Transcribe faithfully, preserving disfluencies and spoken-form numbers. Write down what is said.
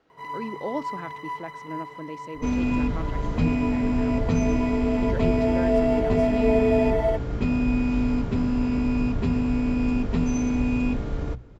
Or you also have to be flexible enough when they say we're taking that contract for you. If you're able to learn something else new.